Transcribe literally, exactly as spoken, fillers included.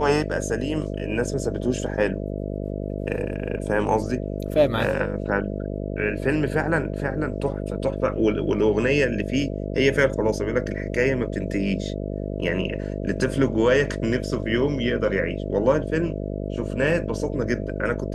يبقى سليم الناس ما سابتوش في حاله. آه فاهم قصدي؟ فاهم آه فالفيلم فعلا فعلا تحفه تحفه، والاغنيه اللي فيه هي فيها الخلاصه، بيقول لك الحكايه ما بتنتهيش، يعني لطفل جوايا كان نفسه في يوم يقدر يعيش. والله الفيلم شفناه اتبسطنا جدا. انا كنت